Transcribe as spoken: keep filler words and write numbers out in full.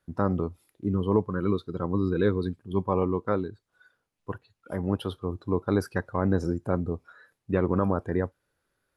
intentando, y no solo ponerle los que traemos desde lejos, incluso para los locales, porque hay muchos productos locales que acaban necesitando de alguna materia